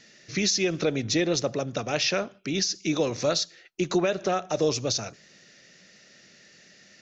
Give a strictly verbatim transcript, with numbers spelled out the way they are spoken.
Edifici entre mitgeres de planta baixa, pis i golfes i coberta a dos vessants.